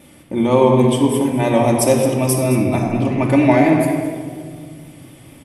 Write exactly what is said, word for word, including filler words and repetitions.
اللي هو بنشوف احنا لو هنسافر مثلا هنروح مكان معين.